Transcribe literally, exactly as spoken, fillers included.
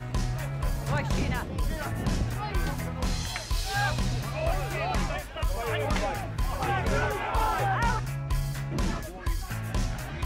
Mojžina!